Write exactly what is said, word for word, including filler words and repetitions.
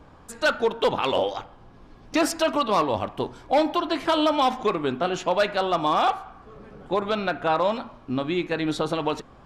চেষ্টা করতো ভালো হওয়ার, চেষ্টা করতো ভালো হওয়ার। তো অন্তর দেখে আল্লাহ মাফ করবেন, তাহলে সবাইকে আল্লাহ মাফ করবেন না, কারণ নবী করিম সাল্লাল্লাহু আলাইহি ওয়াসাল্লাম বলছেন